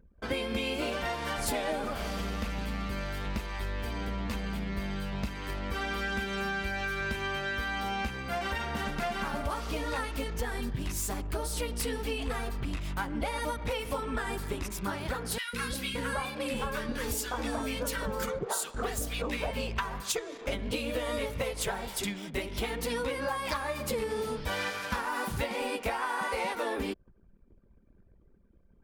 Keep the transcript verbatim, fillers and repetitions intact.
Lead me to I'm walking like a dime piece. I go straight to V I P. I never pay for my things. My arms are behind me. I'm like some movie Tom Cruise. So bless me, baby, I choose. And even if they try to, they can't do it like I do. I think I